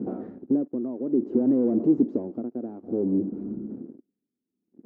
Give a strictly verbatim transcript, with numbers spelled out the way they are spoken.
และผลออกว่าติดเชื้อในวันที่สิบสองกรกฎาคม